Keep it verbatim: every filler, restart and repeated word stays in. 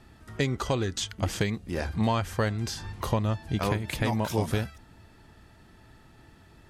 In college, I think. Yeah. My friend, Connor, he oh, came, came up Connor. with it.